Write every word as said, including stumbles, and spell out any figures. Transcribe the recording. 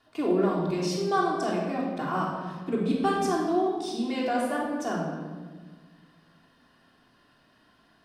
이렇게 올라온 게 십만 원짜리 회였다. 그리고 밑반찬도 김에다 쌈장,